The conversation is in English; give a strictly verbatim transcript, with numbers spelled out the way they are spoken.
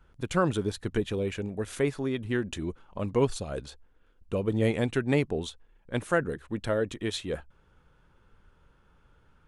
The terms of this capitulation were faithfully adhered to on both sides. D'Aubigné entered Naples, and Frederick retired to Ischia.